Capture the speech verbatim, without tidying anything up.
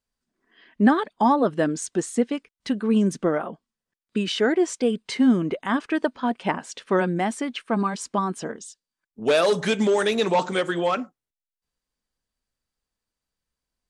Not all of them specific to Greensboro. Be sure to stay tuned after the podcast for a message from our sponsors. Well, good morning and welcome everyone.